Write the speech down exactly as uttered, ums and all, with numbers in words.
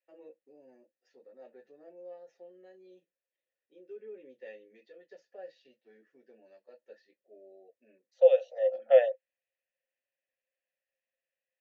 あの、うん、そうだな、ベトナムはそんなにインド料理みたいにめちゃめちゃスパイシーという風でもなかったし、こう、うん。そうですね、あのはい。